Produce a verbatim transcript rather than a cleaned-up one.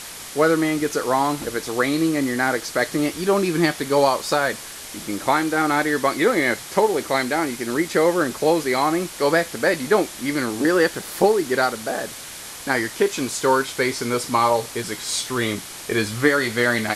weatherman gets it wrong. If it's raining and you're not expecting it, you don't even have to go outside. You can climb down out of your bunk. You don't even have to totally climb down. You can reach over and close the awning, go back to bed. You don't even really have to fully get out of bed. Now, your kitchen storage space in this model is extreme. It is very, very nice.